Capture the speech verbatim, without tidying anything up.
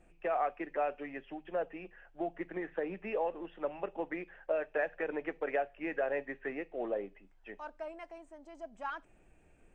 क्या आखिरकार जो ये सूचना थी वो कितनी सही थी, और उस नंबर को भी ट्रेस करने के प्रयास किए जा रहे हैं जिससे ये कॉल आई थी। और कहीं ना कहीं संजय जब जांच